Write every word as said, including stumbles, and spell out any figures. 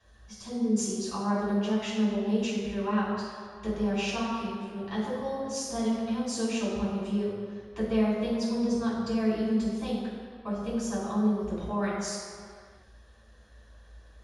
These tendencies are of an objectionable nature throughout, that they are shocking from an ethical, aesthetic, and social point of view, that they are things one does not dare even to think, or thinks of only with abhorrence.